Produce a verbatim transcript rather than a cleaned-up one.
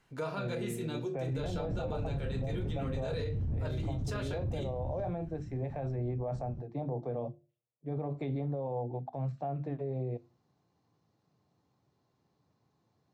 ಗಹಗಹಿಸಿ ನಗುತ್ತಿದ್ದ ಶಬ್ದ ಬಂದ ಕಡೆ ತಿರುಗಿ ನೋಡಿದರೆ ಅಲ್ಲಿ ಇಚ್ಛಾಶಕ್ತಿ. Obviamente si dejas de ir bastante tiempo, pero yo creo que yendo constante